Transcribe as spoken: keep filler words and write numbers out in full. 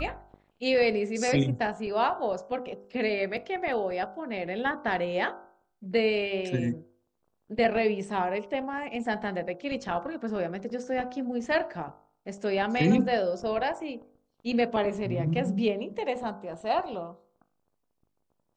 y venís y me Sí, visitas y vamos, porque créeme que me voy a poner en la tarea de, sí. de revisar el tema en Santander de Quilichao, porque pues obviamente yo estoy aquí muy cerca, estoy a menos Sí. de dos horas y, y me parecería que es Mm. bien interesante hacerlo.